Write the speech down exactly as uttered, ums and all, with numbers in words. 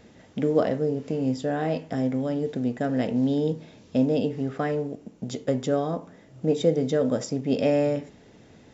do whatever you think is right. I don't want you to become like me. And then if you find j~ a job, make sure the job got C P F